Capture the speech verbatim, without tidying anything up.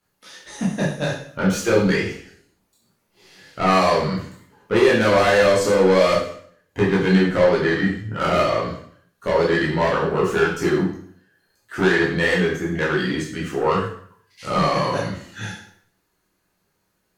I'm still me. Um, but yeah, no, I also uh, picked up a new Call of Duty, um, Call of Duty Modern Warfare two, creative name that they've never used before. Um,